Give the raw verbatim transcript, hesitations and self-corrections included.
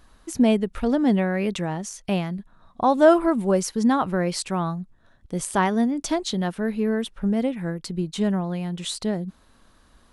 She made the preliminary address, and, although her voice was not very strong, the silent intention of her hearers permitted her to be generally understood.